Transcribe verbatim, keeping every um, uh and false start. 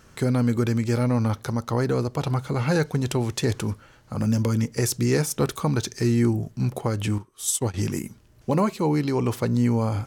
Ukiwa na migode migerano na kama kawaida wazapata makala haya kwenye tovuti yetu anwani ambayo ni s b s dot com dot a u mkwaju Swahili. Wanawake wawili waliofanyiwa